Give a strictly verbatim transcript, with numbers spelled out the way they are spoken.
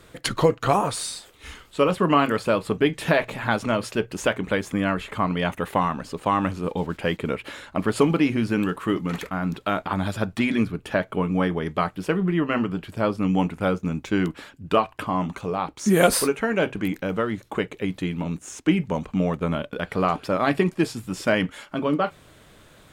to cut costs. So let's remind ourselves, so big tech has now slipped to second place in the Irish economy after pharma. So pharma has overtaken it. And for somebody who's in recruitment and uh, and has had dealings with tech going way, way back, does everybody remember the two thousand one, two thousand two dot-com collapse? Yes. Well, it turned out to be a very quick eighteen-month speed bump more than a, a collapse. And I think this is the same. And going back